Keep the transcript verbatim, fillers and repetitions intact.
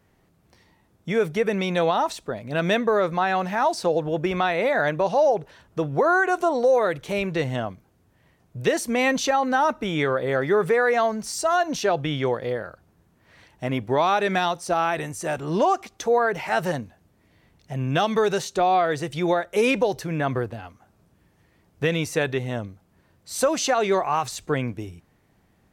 You have given me no offspring, and a member of my own household will be my heir. And behold, the word of the Lord came to him. This man shall not be your heir. Your very own son shall be your heir. And he brought him outside and said, Look toward heaven and number the stars if you are able to number them. Then he said to him, So shall your offspring be.